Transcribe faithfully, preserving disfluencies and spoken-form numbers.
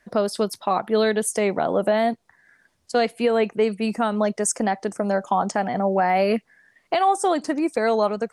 post what's popular to stay relevant. So I feel like they've become like disconnected from their content in a way. And also, like, to be fair, a lot of the